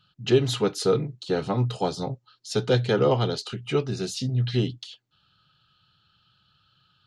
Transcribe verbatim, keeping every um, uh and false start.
James Watson, qui a vingt-trois ans, s'attaque alors à la structure des acides nucléiques.